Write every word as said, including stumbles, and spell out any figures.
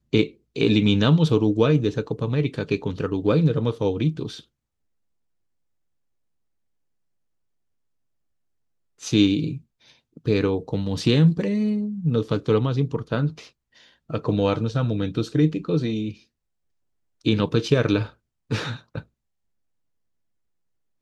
Eh, eliminamos a Uruguay de esa Copa América, que contra Uruguay no éramos favoritos. Sí, pero como siempre, nos faltó lo más importante, acomodarnos a momentos críticos y, y no pechearla.